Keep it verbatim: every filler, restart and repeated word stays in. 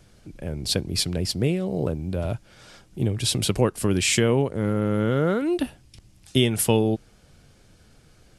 and sent me some nice mail and, uh, you know, just some support for the show. And in full